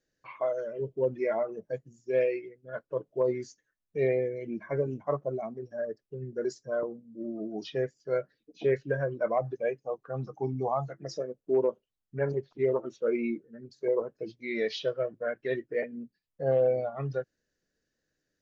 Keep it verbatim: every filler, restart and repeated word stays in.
ح- عروق وجع خايف ازاي ان انا اختار كويس. آه، الحاجه الحركه اللي اعملها تكون دارسها و- وشايف شايف لها الابعاد بتاعتها والكلام ده كله. عندك مثلا الكوره، نمت فيها روح الفريق، نمت فيها روح التشجيع، الشغف رجالي تاني. آه، عندك